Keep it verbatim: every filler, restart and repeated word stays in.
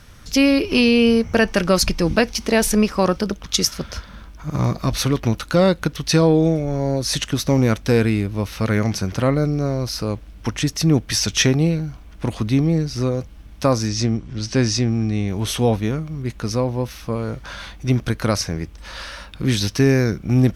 и пред търговските обекти трябва сами хората да почистват. А, абсолютно така. Като цяло всички основни артерии в район Централен са почистени, описачени, проходими за, тази зим, за тези зимни условия, бих казал, в един прекрасен вид. Виждате, не